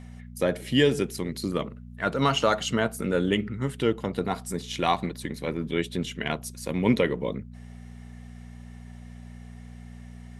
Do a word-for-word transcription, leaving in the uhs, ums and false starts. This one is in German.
seit vier Sitzungen zusammen. Er hat immer starke Schmerzen in der linken Hüfte, konnte nachts nicht schlafen bzw. durch den Schmerz ist er munter geworden.